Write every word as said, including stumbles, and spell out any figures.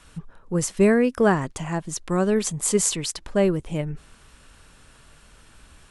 was very glad to have his brothers and sisters to play with him.